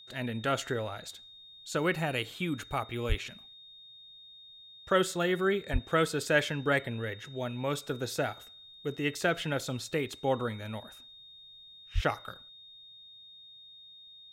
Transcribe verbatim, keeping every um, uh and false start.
and industrialized, so it had a huge population. Pro-slavery and pro-secession Breckinridge won most of the South, with the exception of some states bordering the North. Shocker.